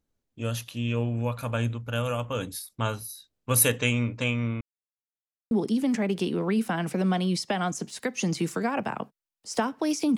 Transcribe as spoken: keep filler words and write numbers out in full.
E eu acho que eu vou acabar indo pra Europa antes. Mas você tem, tem... We'll even try to get you a refund for the money you spent on subscriptions you forgot about. Stop wasting